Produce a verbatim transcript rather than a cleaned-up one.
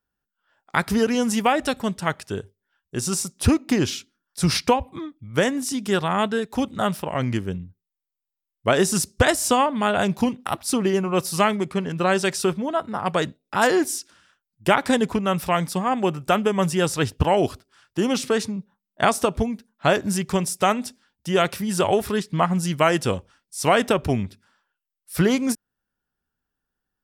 Akquirieren Sie weiter Kontakte. Es ist tückisch zu stoppen, wenn Sie gerade Kundenanfragen gewinnen. Weil es ist besser, mal einen Kunden abzulehnen oder zu sagen, wir können in drei, sechs, zwölf Monaten arbeiten, als gar keine Kundenanfragen zu haben oder dann, wenn man sie erst recht braucht. Dementsprechend, erster Punkt, halten Sie konstant die Akquise aufrecht, machen Sie weiter. Zweiter Punkt, pflegen Sie